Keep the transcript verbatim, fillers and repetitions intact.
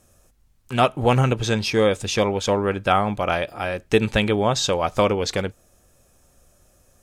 not one hundred percent sure if the shuttle was already down, but I, I didn't think it was, so I thought it was going to